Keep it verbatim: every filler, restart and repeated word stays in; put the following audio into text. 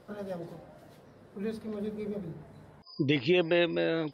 हमको पुलिस की मौजूदगी में भी। देखिए मैं